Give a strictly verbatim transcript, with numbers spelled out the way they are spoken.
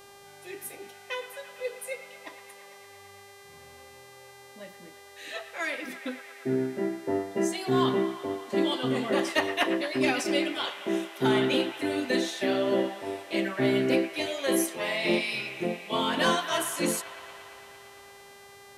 Pussycats and pussycats. Like me. Alright. Sing along. You won't know the words. Here we go. Just made them up. Punning through the show in a ridiculous way. One of us is